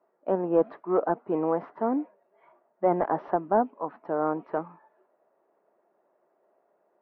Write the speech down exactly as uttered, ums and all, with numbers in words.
Elliott grew up in Weston, then a suburb of Toronto.